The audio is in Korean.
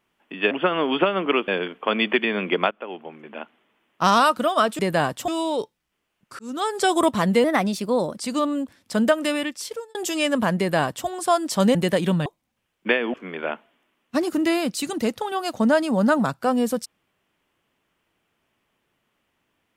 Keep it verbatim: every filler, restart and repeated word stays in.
이제 우선은 우선은 그렇게 건의드리는 게 맞다고 봅니다. 아, 그럼 아주 대다. 총 근원적으로 반대는 아니시고 지금 전당대회를 치르는 중에는 반대다. 총선 전에 반대다 이런 말. 네, 웃습니다. 아니 근데 지금 대통령의 권한이 워낙 막강해서